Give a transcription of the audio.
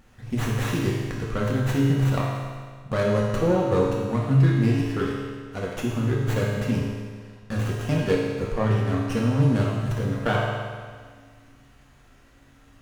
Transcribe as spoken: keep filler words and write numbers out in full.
He competed for the presidency himself by an electoral vote of one hundred eighty-three out of two hundred seventeen, and is the candidate of the party now generally known as Democratic.